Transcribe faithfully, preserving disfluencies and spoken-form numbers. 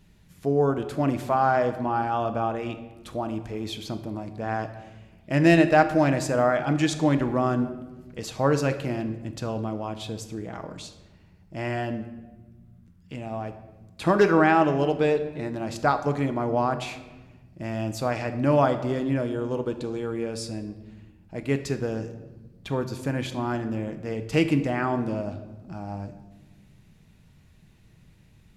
four to twenty-five mile, about eight twenty pace or something like that. And then at that point I said, all right, I'm just going to run as hard as I can until my watch says three hours. And, you know, I turned it around a little bit, and then I stopped looking at my watch. And so I had no idea, and you know, you're a little bit delirious, and I get to the, towards the finish line, and they they had taken down the, uh,